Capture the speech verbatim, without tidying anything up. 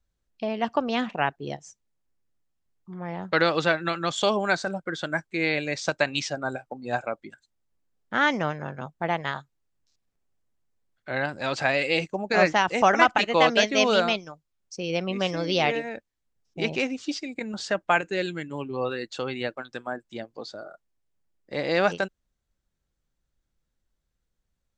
Eh, las comidas rápidas, ¿verdad? Pero, o sea, no, no sos una de las personas que le satanizan a las comidas rápidas, Ah, no, no, no, para nada. ¿verdad? O sea, e- es, como O que sea, es forma parte práctico, te también de mi ayuda. menú, sí, de mi Y sí, menú diario. eh, y es Sí. que es difícil que no sea parte del menú luego, de hecho, hoy día con el tema del tiempo, o sea, e- es Sí. bastante